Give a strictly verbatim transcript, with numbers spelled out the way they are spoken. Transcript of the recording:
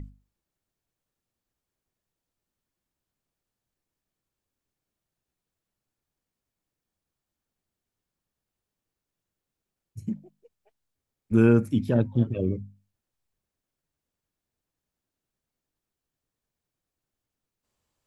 Evet, iki hakkım kaldı.